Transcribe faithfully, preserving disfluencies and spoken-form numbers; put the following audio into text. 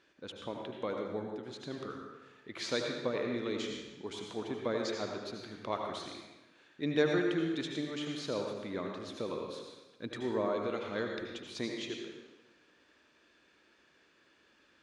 as prompted by the warmth of his temper, excited by emulation, or supported by his habits of hypocrisy, endeavored to distinguish himself beyond his fellows, and to arrive at a higher pitch of saintship.